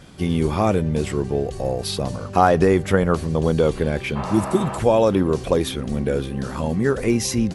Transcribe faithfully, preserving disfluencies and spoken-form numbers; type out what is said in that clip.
making you hot and miserable all summer. Hi, Dave Trainer from the Window Connection. With good quality replacement windows in your home, your A C